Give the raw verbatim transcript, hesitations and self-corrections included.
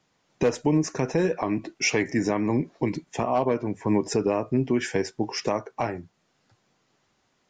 Das Bundeskartellamt schränkt die Sammlung und Verarbeitung von Nutzerdaten durch Facebook stark ein.